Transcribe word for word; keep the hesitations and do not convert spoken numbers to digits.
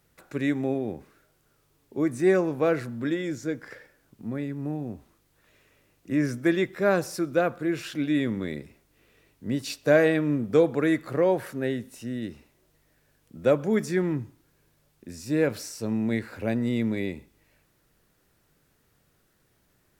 Приму, удел ваш близок моему. Издалека сюда пришли мы, мечтаем добрый кров найти. Да будем Зевсом мы хранимы.